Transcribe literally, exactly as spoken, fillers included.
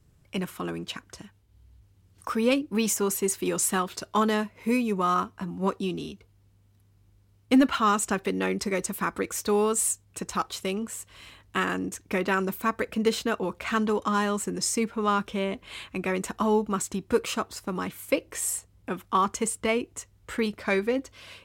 in a following chapter. Create resources for yourself to honour who you are and what you need. In the past, I've been known to go to fabric stores to touch things and go down the fabric conditioner or candle aisles in the supermarket and go into old musty bookshops for my fix of Artist Date pre-COVID